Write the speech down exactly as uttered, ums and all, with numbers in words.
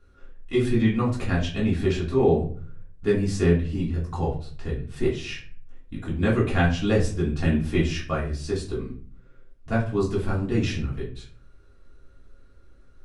If he did not catch any fish at all, then he said he had caught ten fish. You could never catch less than ten fish by his system. That was the foundation of it.